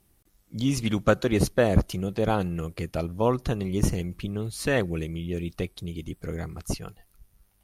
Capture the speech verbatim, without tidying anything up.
Gli sviluppatori esperti noteranno che talvolta negli esempi non segue le migliori tecniche di programmazione.